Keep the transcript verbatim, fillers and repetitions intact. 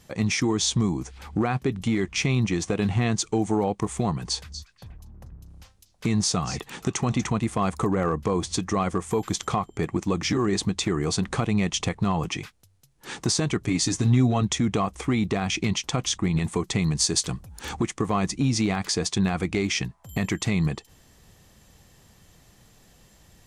ensures smooth, rapid gear changes that enhance overall performance. Inside, the twenty twenty-five Carrera boasts a driver-focused cockpit with luxurious materials and cutting-edge technology. The centerpiece is the new twelve point three inch touchscreen infotainment system, which provides easy access to navigation, entertainment,